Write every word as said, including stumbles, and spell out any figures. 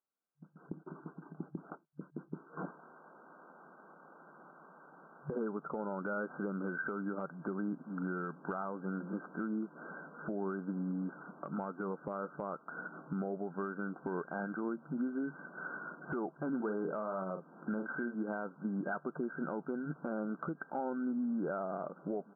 Hey, what's going on, guys? Today I'm here to show you how to delete your browsing history for the Mozilla Firefox mobile version for Android users. So anyway, uh, make sure you have the application open and click on the, uh, well,